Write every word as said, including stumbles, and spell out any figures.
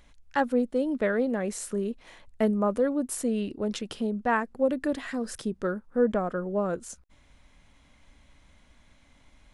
everything very nicely, and Mother would see when she came back what a good housekeeper her daughter was.